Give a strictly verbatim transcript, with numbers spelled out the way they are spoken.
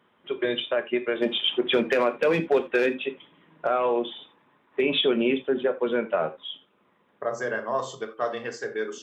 Muito grande estar aqui para a gente discutir um tema tão importante aos pensionistas e aposentados. Prazer é nosso, deputado, em receber o